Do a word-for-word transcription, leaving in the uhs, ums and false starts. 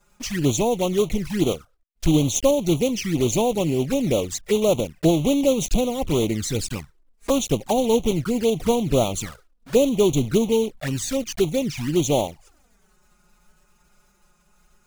DaVinci Resolve on your computer. To install DaVinci Resolve on your Windows eleven or Windows ten operating system, first of all open Google Chrome browser. Then go to Google and search DaVinci Resolve.